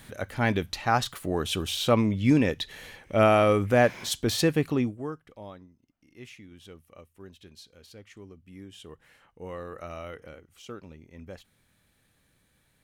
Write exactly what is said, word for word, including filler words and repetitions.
a kind of task force or some unit uh, that specifically worked on issues of, of for instance, uh, sexual abuse or, or uh, uh, certainly invest.